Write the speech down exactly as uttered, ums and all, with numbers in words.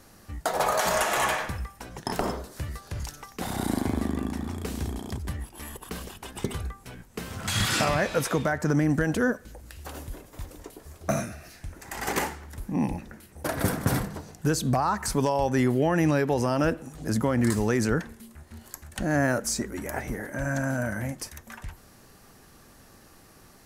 All right, let's go back to the main printer. Hmm. This box with all the warning labels on it is going to be the laser. Uh, let's see what we got here. All right.